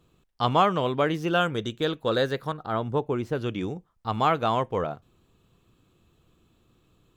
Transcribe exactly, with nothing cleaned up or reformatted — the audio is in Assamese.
আমাৰ নলবাৰী জিলাৰ মেডিকেল কলেজ এখন আৰম্ভ কৰিছে যদিও আমাৰ গাঁৱৰ পৰা